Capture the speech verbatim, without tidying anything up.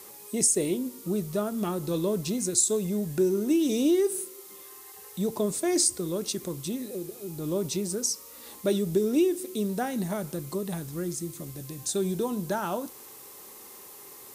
He's saying, with thy mouth the Lord Jesus. So you believe, you confess the Lordship of Jesus, the Lord Jesus, but you believe in thine heart that God hath raised him from the dead. So you don't doubt